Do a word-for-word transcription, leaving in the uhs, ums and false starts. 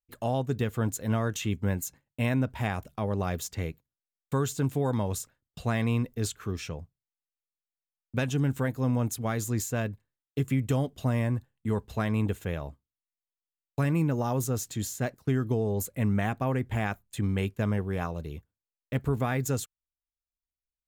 all the difference in our achievements and the path our lives take. First and foremost, planning is crucial. Benjamin Franklin once wisely said, "If you don't plan, you're planning to fail." Planning allows us to set clear goals and map out a path to make them a reality. It provides us